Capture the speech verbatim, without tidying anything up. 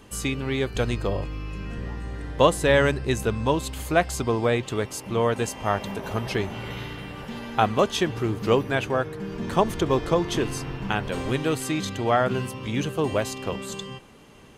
scenery of Donegal. Bus Éireann is the most flexible way to explore this part of the country. A much improved road network, comfortable coaches and a window seat to Ireland's beautiful west coast.